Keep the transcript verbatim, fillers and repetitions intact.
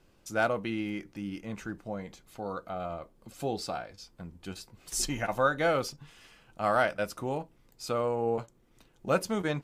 So that'll be the entry point for uh, full size, and just see how far it goes. All right, that's cool. So let's move into